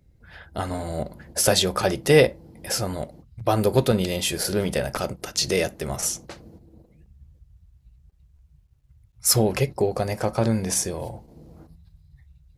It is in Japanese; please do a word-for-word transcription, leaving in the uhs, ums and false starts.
あの、スタジオ借りて、その、バンドごとに練習するみたいな形でやってます。そう、結構お金かかるんですよ。